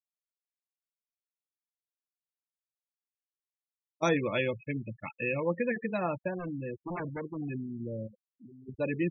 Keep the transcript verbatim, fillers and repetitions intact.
ايوه ايوه فهمتك. هو كده كده فعلا طاهر برضه من ال- من المدربين